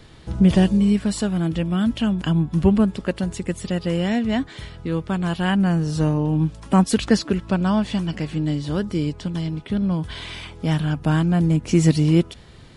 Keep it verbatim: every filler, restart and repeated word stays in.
Milary ny fahasoavan'Andriamanitra ambomba ny tokatrantsika tsirairay avy a eo ampanarahana izao tantsotrika sekolim-panao amin'ny fianakaviana izao dia tona ihany koa no iarabana ny ankizy rehetra.